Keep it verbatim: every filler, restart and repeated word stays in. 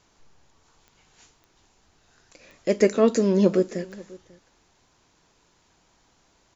это круто, мне бы так